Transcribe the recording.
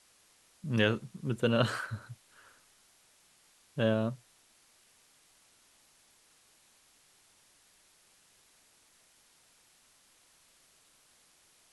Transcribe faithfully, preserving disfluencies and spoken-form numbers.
Ja, mit seiner, ja,